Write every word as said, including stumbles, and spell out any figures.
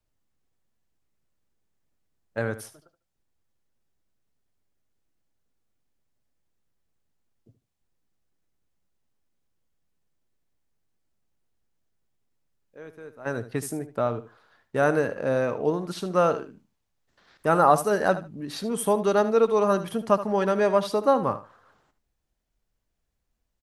Evet. Evet, evet, aynen, kesinlikle abi. Yani e, onun dışında, yani aslında ya şimdi son dönemlere doğru hani bütün takım oynamaya başladı ama